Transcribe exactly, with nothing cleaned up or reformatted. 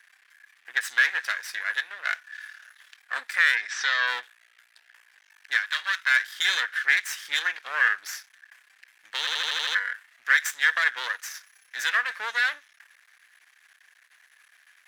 It gets magnetized to you. I didn't know that. Okay, so yeah, don't want that. Healer creates healing orbs. Bullet breaks nearby bullets. Is it on a cooldown?